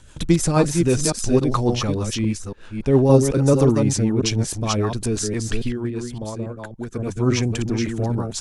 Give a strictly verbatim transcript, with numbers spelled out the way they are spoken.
Besides this political jealousy, there was another reason which inspired this imperious monarch with an aversion to the reformers.